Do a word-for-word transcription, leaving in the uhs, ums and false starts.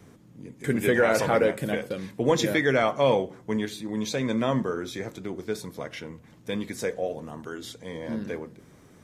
couldn't figure out how to connect fit. them. But once yeah. you figured out, oh, when you're when you're saying the numbers, you have to do it with this inflection. Then you could say all the numbers, and mm. they would